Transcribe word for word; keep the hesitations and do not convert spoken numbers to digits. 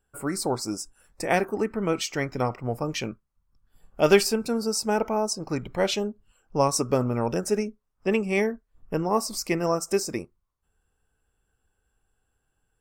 resources to adequately promote strength and optimal function. Other symptoms of somatopause include depression, loss of bone mineral density, thinning hair, and loss of skin elasticity.